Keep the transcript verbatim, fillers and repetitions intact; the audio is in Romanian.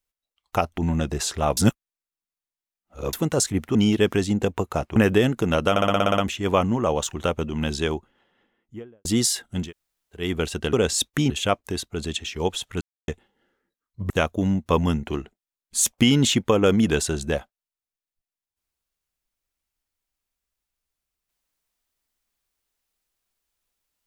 ca tunună de slavă. Sfânta Scriptură ni reprezintă păcatul. În Eden, când Adam și Eva nu l-au ascultat pe Dumnezeu, el le-a zis în trei versetele spin șaptesprezece și optsprezece, de acum pământul, spin și pălămidă să-ți dea.